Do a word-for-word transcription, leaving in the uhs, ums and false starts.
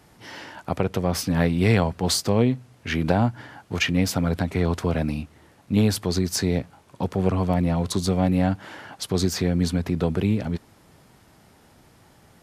A preto vlastne aj jeho postoj Žida voči nej Samaritánke je otvorený. Nie je z pozície opovrhovania, odsudzovania, z pozície my sme tí dobrí, aby